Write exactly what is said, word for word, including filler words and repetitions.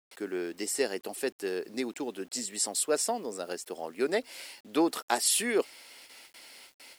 que le dessert est en fait né autour de dix-huit cent soixante dans un restaurant lyonnais. D'autres assurent